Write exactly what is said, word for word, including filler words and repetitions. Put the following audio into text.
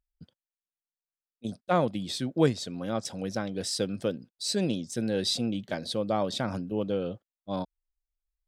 你到底是为什么要成为这样一个身份？是你真的心里感受到，像很多的呃